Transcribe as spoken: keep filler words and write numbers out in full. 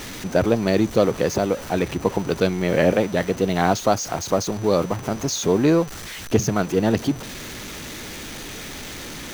darle mérito a lo que es al, al equipo completo de M B R, ya que tienen a Asfas. Asfas es un jugador bastante sólido que se mantiene al equipo.